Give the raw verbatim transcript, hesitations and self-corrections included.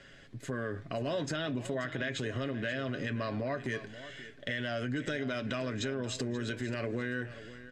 for a long time before I could actually hunt them down in my market. And uh, the good thing about Dollar General stores, if you're not aware,